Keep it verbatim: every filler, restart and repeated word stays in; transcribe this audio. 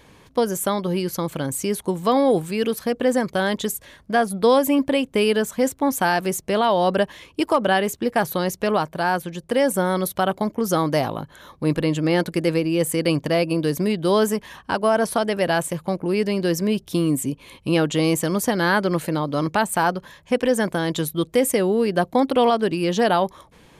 Exposição do Rio São Francisco vão ouvir os representantes das doze empreiteiras responsáveis pela obra e cobrar explicações pelo atraso de três anos para a conclusão dela. O empreendimento, que deveria ser entregue em dois mil e doze, agora só deverá ser concluído em dois mil e quinze. Em audiência no Senado, no final do ano passado, representantes do T C U e da Controladoria Geral